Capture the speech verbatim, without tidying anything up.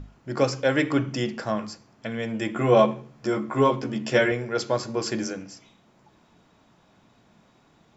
Because every good deed counts, and when they grow up, they'll grow up to be caring, responsible citizens.